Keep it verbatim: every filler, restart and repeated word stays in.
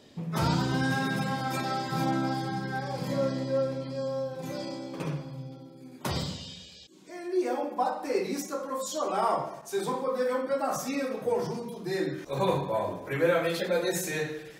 Ele é um baterista profissional. Vocês vão poder ver um pedacinho do conjunto dele. Ô, Paulo, primeiramente agradecer